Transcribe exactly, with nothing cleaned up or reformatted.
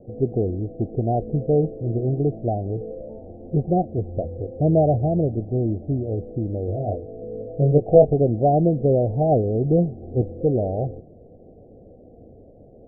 degrees who cannot converse in the English language is not respected, no matter how many degrees he or she may have. In the corporate environment, they are hired, it's the law,